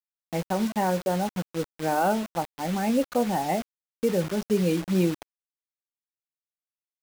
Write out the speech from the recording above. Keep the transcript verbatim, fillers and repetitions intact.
Hãy sống sao cho nó thật rực rỡ và thoải mái nhất có thể, chứ đừng có suy nghĩ nhiều.